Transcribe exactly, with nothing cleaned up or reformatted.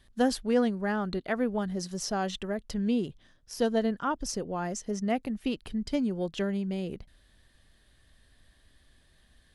thus wheeling round did every one his visage direct to me, so that in opposite wise his neck and feet continual journey made.